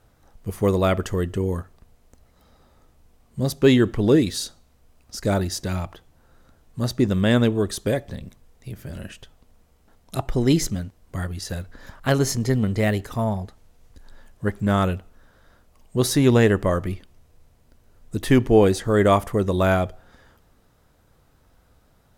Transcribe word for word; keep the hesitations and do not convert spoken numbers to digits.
before the laboratory door. "Must be your police." Scotty stopped. "Must be the man they were expecting," he finished. "A policeman," Barbie said. "I listened in when Daddy called." Rick nodded. "We'll see you later, Barbie." The two boys hurried off toward the lab.